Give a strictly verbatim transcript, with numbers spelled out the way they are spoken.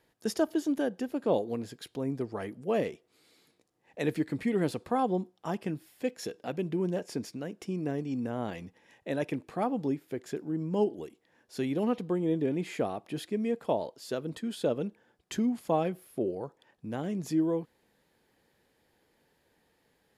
This stuff isn't that difficult when it's explained the right way. And if your computer has a problem, I can fix it. I've been doing that since nineteen ninety-nine, and I can probably fix it remotely. So you don't have to bring it into any shop. Just give me a call at seven two seven, two five four, nine zero